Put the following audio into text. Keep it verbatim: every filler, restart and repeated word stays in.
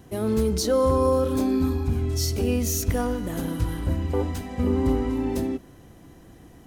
E ogni giorno si scaldava